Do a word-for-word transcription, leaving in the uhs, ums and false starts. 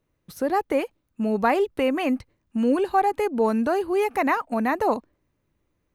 ᱩᱥᱟᱹᱨᱟᱛᱮ mobile payment ᱢᱩᱞ ᱦᱚᱨᱟᱛᱮ ᱵᱚᱱᱫᱚᱭ ᱦᱩᱭ ᱟᱠᱟᱱᱟ ᱚᱱᱟ ᱫᱚ